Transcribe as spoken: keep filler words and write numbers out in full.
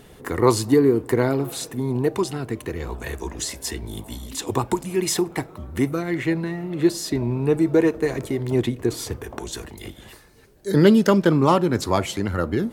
Rozdělil království, nepoznáte, kterého vévodu si cení víc. Oba podíly jsou tak vyvážené, že si nevyberete, ať je měříte sebepozorněji. Není tam ten mládenec váš syn, hrabě?